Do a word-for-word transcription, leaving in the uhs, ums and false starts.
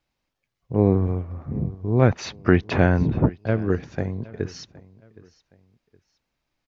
Let's pretend everything is